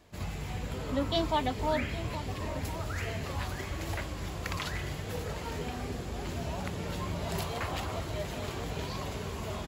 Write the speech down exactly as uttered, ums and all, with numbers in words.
Looking for the food.